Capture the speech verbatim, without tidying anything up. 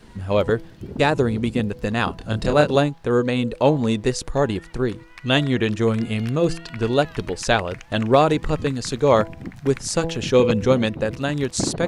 However, the gathering began to thin out, until at length there remained only this party of three. Lanyard enjoying a most delectable salad, and Roddy puffing a cigar with such a show of enjoyment that Lanyard suspected